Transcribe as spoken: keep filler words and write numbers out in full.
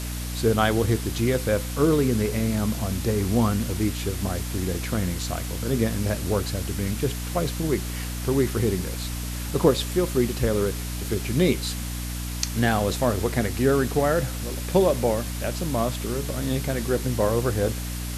So then I will hit the G F F early in the A M on day one of each of my three-day training cycles. And again, that works out to being just twice per week, per week for hitting this. Of course, feel free to tailor it to fit your needs. Now, as far as what kind of gear required, well, a pull-up bar, that's a must, or any kind of gripping bar overhead.